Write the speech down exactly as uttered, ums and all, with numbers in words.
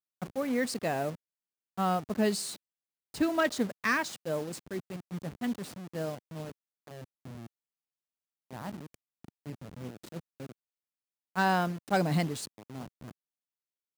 four years ago, uh, because too much of Asheville was creeping into Hendersonville, North Carolina. Um, talking about Hendersonville.